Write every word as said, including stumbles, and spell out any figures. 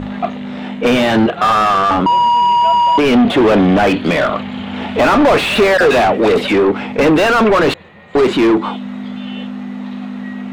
and um, into a nightmare. And I'm going to share that with you, and then I'm going to share with you